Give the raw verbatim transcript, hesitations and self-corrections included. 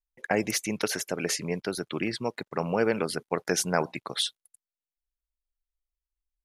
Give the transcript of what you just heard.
hay distintos establecimientos de turismo que promueven los deportes náuticos.